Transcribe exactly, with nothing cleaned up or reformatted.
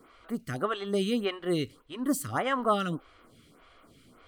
தகவல் இல்லையே என்று இன்று சாயங்காலம்